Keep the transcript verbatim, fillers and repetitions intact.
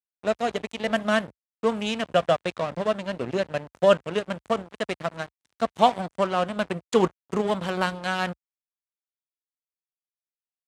แล้วก็อย่าไปกินอะไรมันๆช่วงนี้เนี่ยดรอปๆไปก่อนเพราะว่าไม่งั้นเดี๋ยวเลือดมันข้นพอเลือดมันข้นก็จะไปทำงานกระเพาะของคนเราเนี่ยมันเป็นจุดรวมพลังงาน